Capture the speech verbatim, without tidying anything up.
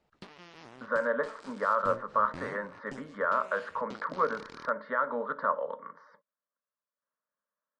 Seine letzten Jahre verbrachte er in Sevilla als Komtur des Santiago-Ritterordens.